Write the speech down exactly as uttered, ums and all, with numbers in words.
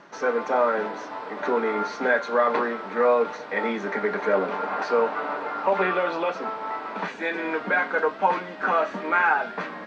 Seven times, including snatch, robbery, drugs, and he's a convicted felon. So hopefully he learns a lesson. Sitting in the back of the police car smiling.